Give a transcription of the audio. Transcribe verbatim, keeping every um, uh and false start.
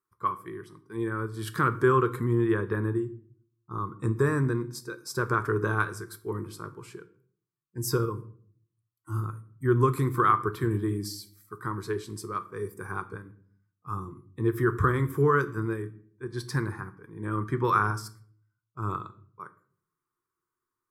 coffee or something. You know, just kind of build a community identity. Um, and then the st- step after that is exploring discipleship. And so uh, you're looking for opportunities for conversations about faith to happen. Um, and if you're praying for it, then they, they just tend to happen, you know, and people ask, uh, like,